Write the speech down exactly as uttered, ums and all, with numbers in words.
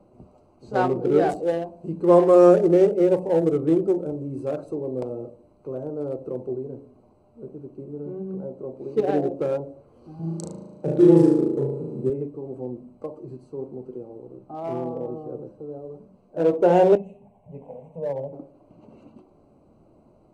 Samen, ja, ja. Die kwam uh, in een, een of andere winkel en die zag zo'n uh, kleine trampoline. Weet je, de kinderen, een mm. kleine trampoline ja. in de tuin. Mm. En toen was ik er idee gekomen van, dat is het soort materiaal wat ik ah, nodig heb. Geweldig. En uiteindelijk, die komt wel, hè.